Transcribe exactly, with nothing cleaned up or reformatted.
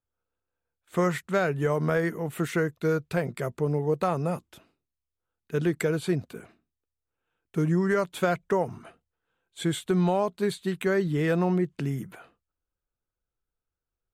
Först värjde jag mig och försökte tänka på något annat. Det lyckades inte. Då gjorde jag tvärtom. Systematiskt gick jag igenom mitt liv.